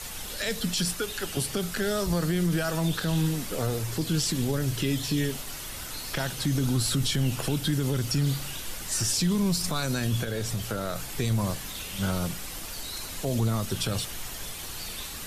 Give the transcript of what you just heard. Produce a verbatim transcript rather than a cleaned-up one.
ето, че стъпка по стъпка вървим, вярвам към каквото и да си говорим, Кейти, както и да го сучим, каквото и да въртим. Със сигурност това е най-интересната тема на по-голямата част